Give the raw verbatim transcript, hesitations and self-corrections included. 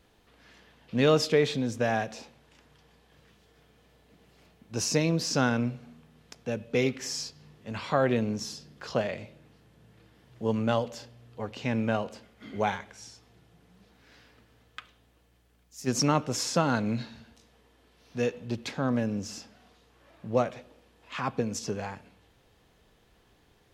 And the illustration is that the same sun that bakes and hardens clay will melt or can melt wax. See, it's not the sun that determines what happens to that.